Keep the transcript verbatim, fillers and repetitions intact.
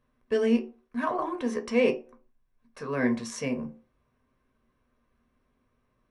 Billy, how long does it take to learn to sing?